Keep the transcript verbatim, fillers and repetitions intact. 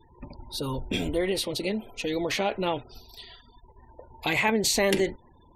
So there it is once again. Show you one more shot. Now, I haven't sanded